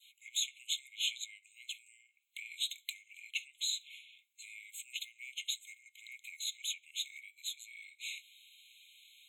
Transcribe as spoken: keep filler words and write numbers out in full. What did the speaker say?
I'm super excited. She's uh, going to her best dominatrix, the first dominatrix of the podcast, so I'm super excited. This is uh,